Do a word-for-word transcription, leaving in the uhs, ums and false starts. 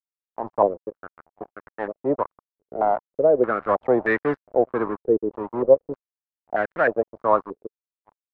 I'm told it's a gearbox. Uh, today we're going to drive three vehicles, all fitted with P P T gearboxes. Uh, today's exercise is